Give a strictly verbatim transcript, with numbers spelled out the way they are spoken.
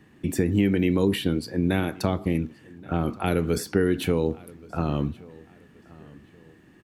to human emotions and not talking um, out of a spiritual um,